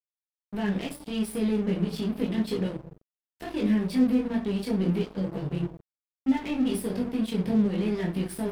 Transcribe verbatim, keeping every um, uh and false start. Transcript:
Vàng ét gi xê lên bảy mươi chín phẩy năm triệu đồng. Phát hiện hàng trăm viên ma túy trong bệnh viện ở Quảng Bình. Nam em bị Sở Thông tin Truyền thông mời lên làm việc sau